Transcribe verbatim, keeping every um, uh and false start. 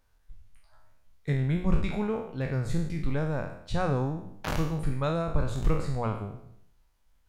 En el mismo artículo, la canción titulada "Shadow" fue confirmada para su próximo álbum.